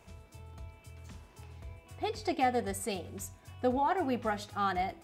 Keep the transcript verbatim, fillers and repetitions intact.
Pinch together the seams. The water we brushed on it